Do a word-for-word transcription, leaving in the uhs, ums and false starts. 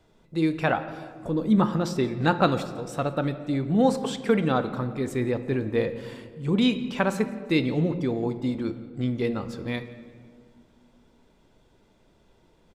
っていうキャラ、この今話している中の人とサラタメっていうもう少し距離のある関係性でやってるんで、よりキャラ設定に重きを置いている人間なんですよね。